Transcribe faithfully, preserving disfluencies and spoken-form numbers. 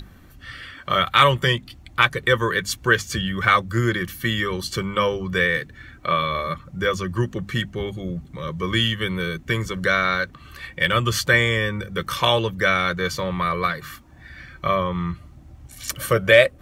Uh, I don't think I could ever express to you how good it feels to know that uh, there's a group of people who uh, believe in the things of God and understand the call of God that's on my life. Um, for that,